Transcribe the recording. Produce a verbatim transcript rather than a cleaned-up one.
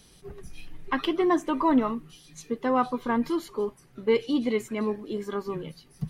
— A kiedy nas dogonią? — spytała po francusku, by Idrys nie mógł ich zrozumieć.